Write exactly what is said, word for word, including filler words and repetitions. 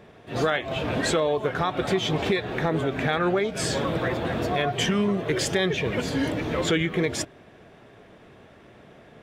Right. So the competition kit comes with counterweights and two extensions. So you can extend